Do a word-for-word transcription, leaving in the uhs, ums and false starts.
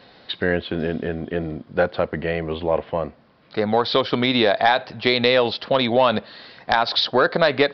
experience in, in, in that type of game. It was a lot of fun. Okay, more social media. At J Nails twenty-one asks, where can I get